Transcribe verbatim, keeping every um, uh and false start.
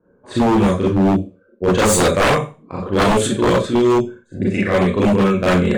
silu na trhu počas leta, aktuálnu situáciu s bicyklami, komponentami